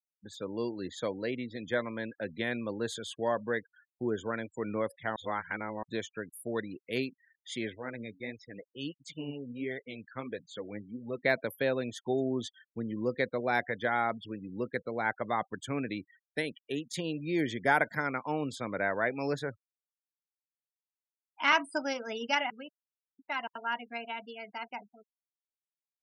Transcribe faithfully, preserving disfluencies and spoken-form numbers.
Absolutely. So, ladies and gentlemen, again, Melissa Swarbrick, who is running for North Carolina District forty-eight. She is running against an eighteen-year incumbent. So when you look at the failing schools, when you look at the lack of jobs, when you look at the lack of opportunity, think eighteen years, you got to kind of own some of that, right, Melissa? Absolutely. You got to, we've got a lot of great ideas. I've got